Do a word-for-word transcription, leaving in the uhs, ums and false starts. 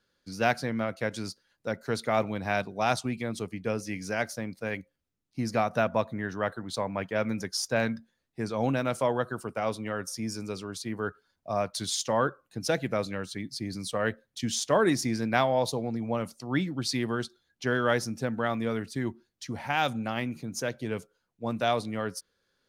exact same amount of catches that Chris Godwin had last weekend. So if he does the exact same thing, he's got that Buccaneers record. We saw Mike Evans extend his own N F L record for one thousand yard seasons as a receiver uh, to start consecutive one thousand yard se- season, sorry, to start a season. Now also only one of three receivers, Jerry Rice and Tim Brown, the other two, to have nine consecutive one thousand yards